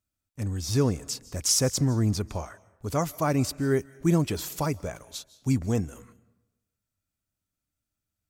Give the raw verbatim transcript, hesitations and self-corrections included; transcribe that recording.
and resilience that sets Marines apart. With our fighting spirit, we don't just fight battles, we win them.